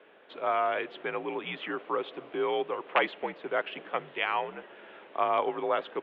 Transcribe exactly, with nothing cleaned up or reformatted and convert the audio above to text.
Uh, it's been a little easier for us to build. Our price points have actually come down uh, over the last couple